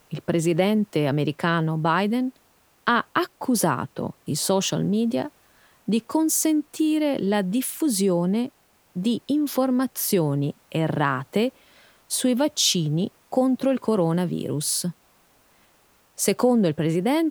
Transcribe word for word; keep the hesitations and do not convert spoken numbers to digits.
il presidente americano Biden ha accusato i social media di consentire la diffusione di informazioni errate sui vaccini contro il coronavirus. Secondo il presidente,